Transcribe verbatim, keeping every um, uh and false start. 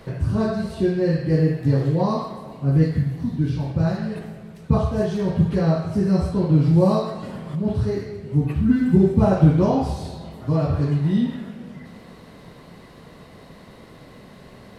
Traditionnelle galette des rois avec une coupe de champagne. Partagez en tout cas ces instants de joie. Montrez vos plus beaux pas de danse dans l'après-midi.